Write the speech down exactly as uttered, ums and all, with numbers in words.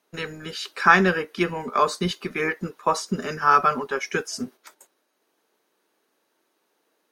nämlich keine Regierung aus nicht gewählten Posteninhabern unterstützen.